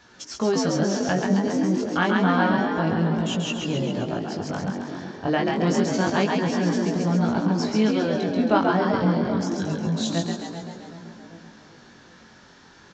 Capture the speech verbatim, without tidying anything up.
Größeres als mindestens einmal bei Olympischen Spielen dabei zu sein. Allein Größe des Ereignisses, die besondere Atmosphäre, die überall in den Austragungsstätten